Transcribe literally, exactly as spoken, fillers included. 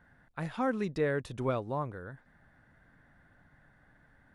I hardly dare to dwell longer.